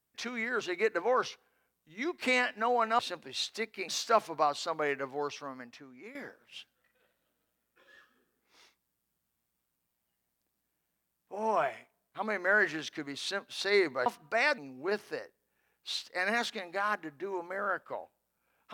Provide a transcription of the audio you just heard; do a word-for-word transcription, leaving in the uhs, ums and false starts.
two years they get divorced. You can't know enough simply sticking stuff about somebody divorced from them in two years. Boy, how many marriages could be saved by battling with it and asking God to do a miracle?